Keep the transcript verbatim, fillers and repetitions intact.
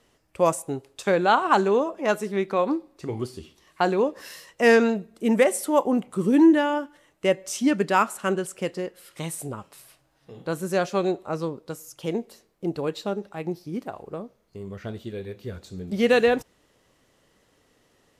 Thorsten Töller, hallo, herzlich willkommen. Timo, grüß dich. Hallo. Ähm, Investor und Gründer der Tierbedarfshandelskette Fressnapf. Das ist ja schon, also das kennt in Deutschland eigentlich jeder, oder? Nee, wahrscheinlich jeder, der ein Tier hat zumindest. Jeder, der